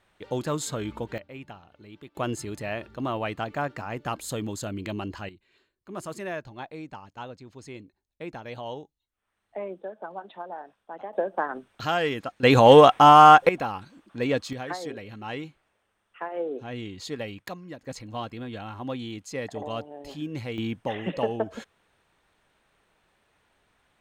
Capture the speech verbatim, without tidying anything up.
澳洲稅局嘅 Ada 李碧君小姐，咁啊為大家解答稅務上面嘅問題。咁啊，首先咧同阿 Ada 打個招呼先。Ada 你好。誒，早晨溫楚良，大家早晨。係你好，阿 Ada，你又住喺雪梨係咪？係。係雪梨今日嘅情況係點樣樣啊？可唔可以即係做個天氣報道？